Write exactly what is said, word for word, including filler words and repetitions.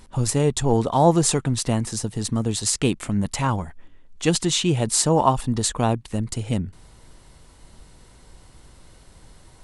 Jose told all the circumstances of his mother's escape from the tower, just as she had so often described them to him.